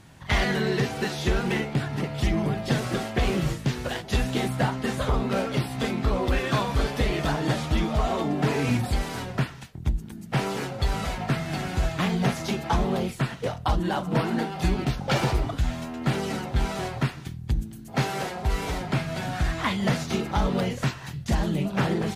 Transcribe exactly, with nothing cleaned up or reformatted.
Analysts assure me that you were just a phase, but I just can't stop this hunger. It's been going on for days. I left you always. I left you always. You're all I wanna do. I lost you always, darling. I lost